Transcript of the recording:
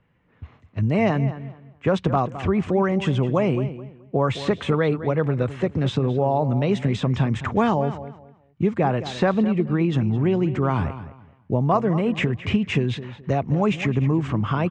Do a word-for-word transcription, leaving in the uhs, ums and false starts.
And then, just about three, four inches away, or six or eight, whatever the thickness of the wall and the masonry, sometimes twelve, you've got it seventy degrees and really dry. Well, Mother Nature teaches that moisture to move from high